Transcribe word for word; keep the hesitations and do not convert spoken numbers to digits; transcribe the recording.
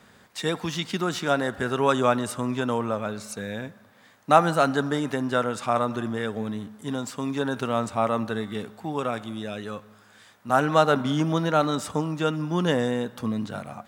제구 시 기도 시간에 베드로와 요한이 성전에 올라갈 때 나면서 안전병이 된 자를 사람들이 메고 오니 이는 성전에 들어간 사람들에게 구걸하기 위하여 날마다 미문이라는 성전 문에 두는 자라.